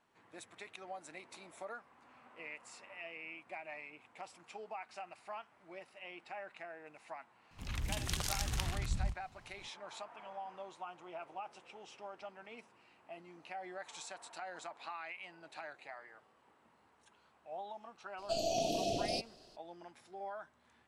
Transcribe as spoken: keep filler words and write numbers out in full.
This particular one's an eighteen footer. It's a, got a custom toolbox on the front with a tire carrier in the front. Kind of designed for a race type application or something along those lines, where you have lots of tool storage underneath and you can carry your extra sets of tires up high in the tire carrier. All aluminum trailer, aluminum frame, aluminum floor.